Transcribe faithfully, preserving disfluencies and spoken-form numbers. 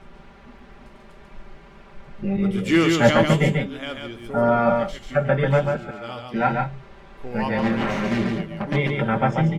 But the Jewish council didn't have the authority to execute without the cooperation of the Ini kenapa sih